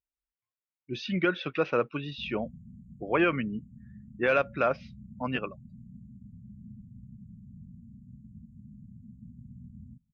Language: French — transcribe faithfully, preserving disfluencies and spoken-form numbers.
Le single se classe à la position au Royaume-Uni et à la place en Irlande.